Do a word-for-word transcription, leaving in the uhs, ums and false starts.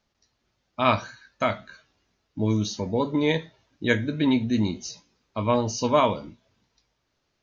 Ach, tak — mówił swobodnie, jak gdyby nigdy nic — awansowałem.